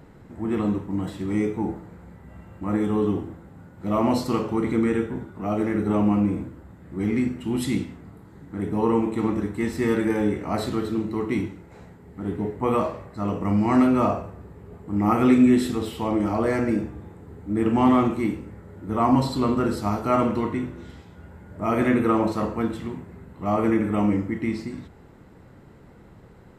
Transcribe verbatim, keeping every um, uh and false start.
పూజలు అందుకున్న శివయ్యకు మరి ఈరోజు గ్రామస్తుల కోరిక మేరకు రాగినేడు గ్రామాన్ని వెళ్ళి చూసి మరి గౌరవ ముఖ్యమంత్రి కేసీఆర్ గారి ఆశీర్వచనంతో మరి గొప్పగా చాలా బ్రహ్మాండంగా నాగలింగేశ్వర స్వామి ఆలయాన్ని నిర్మాణానికి గ్రామస్తులందరి సహకారంతో రాగినేడు గ్రామ సర్పంచ్లు, రాగినేడు గ్రామ ఎంపీటీసీ,